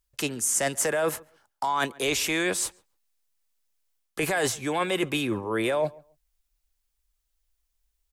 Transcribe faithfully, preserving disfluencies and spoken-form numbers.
sensitive on issues? Because you want me to be real?